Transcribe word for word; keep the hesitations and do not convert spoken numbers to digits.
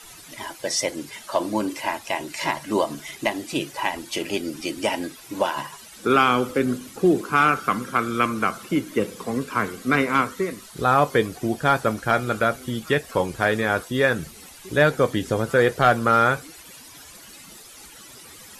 ห้าเปอร์เซ็นต์ ของมูลค่าการค้ารวมดังที่ท่านจุลินทร์ยืนยันว่าลาวเป็นคู่ค้าสำคัญลำดับที่เจ็ดของไทยในอาเซียนลาวเป็นคู่ค้าสำคัญลำดับที่เจ็ดของไทยในอาเซียนแล้วก็ปีสองพันสิบเอ็ดผ่านมา